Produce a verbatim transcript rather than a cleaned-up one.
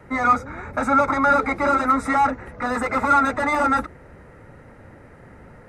Eso es lo primero que quiero denunciar, que desde que fueron detenidos...